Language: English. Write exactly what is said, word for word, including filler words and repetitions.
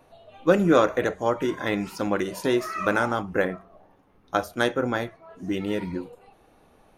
When you are at a party and somebody says banana bread, a sniper might be near you.